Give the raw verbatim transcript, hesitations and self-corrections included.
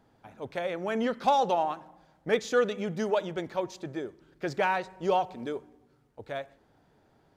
Okay? And when you're called on, make sure that you do what you've been coached to do. Because, guys, you all can do it. Okay?